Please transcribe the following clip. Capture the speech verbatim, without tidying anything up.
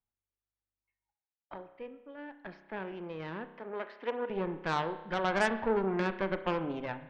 El temple està alineat amb l'extrem oriental de la gran columnata de Palmira.